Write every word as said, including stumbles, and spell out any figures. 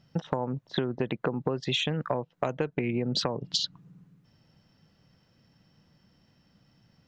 formed through the decomposition of other barium salts.